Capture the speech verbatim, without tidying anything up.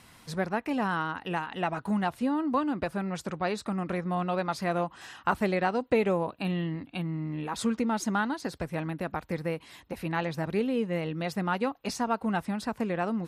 Es verdad que la, la, la vacunación, bueno, empezó en nuestro país con un ritmo no demasiado acelerado, pero en, en las últimas semanas, especialmente a partir de, de finales de abril y del mes de mayo, esa vacunación se ha acelerado mucho.